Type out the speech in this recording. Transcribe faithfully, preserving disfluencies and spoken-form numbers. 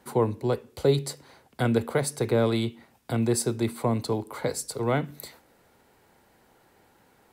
form pl plate and the cresta galli, and this is the frontal crest, all right?